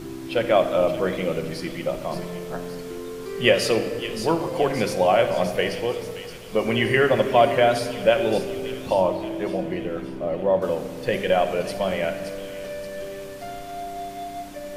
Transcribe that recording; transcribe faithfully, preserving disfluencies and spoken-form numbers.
check out uh, breaking o w c p dot com. Yeah, so we're recording this live on Facebook, but when you hear it on the podcast, that little pause, it won't be there. Uh, Robert will take it out, but it's funny. I,